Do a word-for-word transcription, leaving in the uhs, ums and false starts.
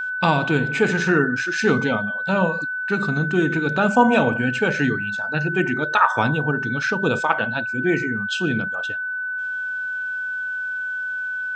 啊，对，确实是是是有这样的，但这可能对这个单方面，我觉得确实有影响，但是对整个大环境或者整个社会的发展，它绝对是一种促进的表现。